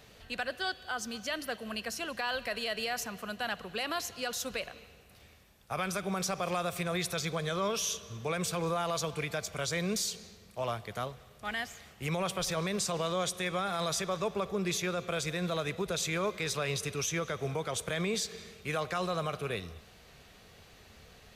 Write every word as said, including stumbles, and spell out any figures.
I per a tot, els mitjans de comunicació local que dia a dia s'enfronten a problemes i els superen. Abans de començar a parlar de finalistes i guanyadors, volem saludar les autoritats presents. Hola, què tal? Bones. I molt especialment Salvador Esteve en la seva doble condició de president de la Diputació, que és la institució que convoca els premis, i d'alcalde de Martorell.